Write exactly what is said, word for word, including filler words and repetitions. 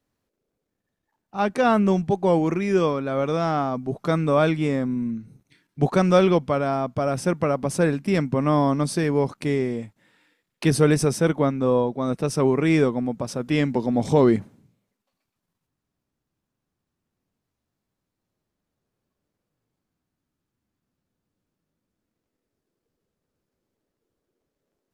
Acá ando un poco aburrido, la verdad, buscando a alguien, buscando algo para, para hacer para pasar el tiempo. No, no sé vos qué, qué solés hacer cuando, cuando estás aburrido, como pasatiempo, como hobby.